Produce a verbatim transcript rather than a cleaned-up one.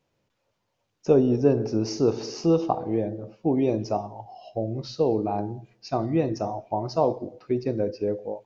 这一任职是司法院副院长洪寿兰向院长黄绍谷推荐的结果。